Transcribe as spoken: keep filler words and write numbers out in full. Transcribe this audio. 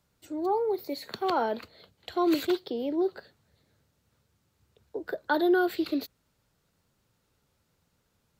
What's wrong with this card? Tom Hickey, look. Look, I don't know if you can.